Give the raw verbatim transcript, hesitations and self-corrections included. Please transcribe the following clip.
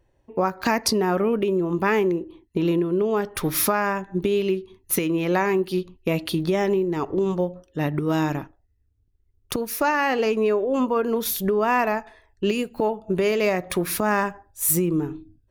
Wakati narudi nyumbani nilinunua tufaa mbili zenye rangi ya kijani na umbo la duara. Tufaa lenye umbo nusu duara liko mbele ya tufaa zima.